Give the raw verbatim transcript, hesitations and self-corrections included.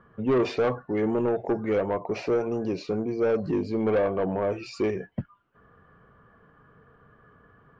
byose hakubiyemo no kukubwira amakosa n'ingeso mbi zagiye zimuranga mu hahise he.